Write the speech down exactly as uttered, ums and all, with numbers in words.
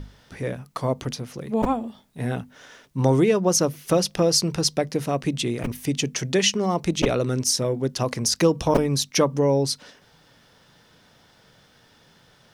here cooperatively. Wow. Yeah. Moria was a first-person perspective R P G and featured traditional R P G elements, so we're talking skill points, job roles.